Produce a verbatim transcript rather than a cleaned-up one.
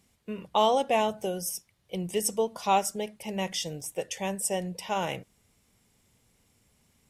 I'm all about those invisible cosmic connections that transcend time.